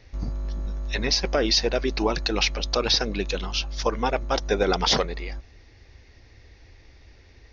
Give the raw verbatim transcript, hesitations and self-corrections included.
En ese país era habitual que los pastores anglicanos formaran parte de la masonería.